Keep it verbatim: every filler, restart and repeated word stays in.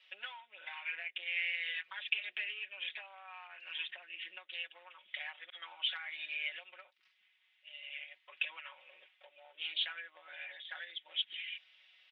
No, la verdad que más que pedir nos está, nos está diciendo que, pues bueno, que arrimemos ahí el hombro, eh, porque bueno, como bien sabe, pues, sabéis, pues